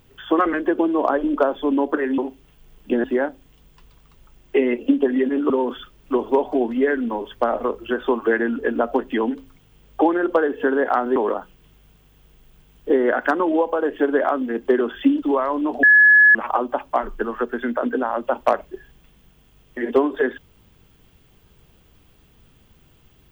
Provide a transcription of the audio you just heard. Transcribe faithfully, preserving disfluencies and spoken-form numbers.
solamente cuando hay un caso no previsto, decía, eh, intervienen los los dos gobiernos para resolver el, el, la cuestión con el parecer de ANDE. Eh, acá no hubo parecer de ANDE, pero sí actuaron los, las altas partes, los representantes de las altas partes. Entonces,